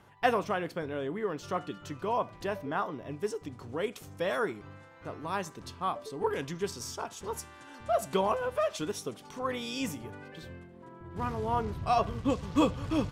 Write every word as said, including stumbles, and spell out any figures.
As I was trying to explain earlier, we were instructed to go up Death Mountain and visit the Great Fairy that lies at the top. So we're gonna do just as such. So let's let's go on an adventure. This looks pretty easy. Just run along. Oh, oh, oh, oh.